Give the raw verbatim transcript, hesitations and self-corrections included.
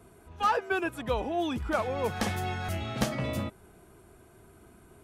Five minutes ago, holy crap, whoa.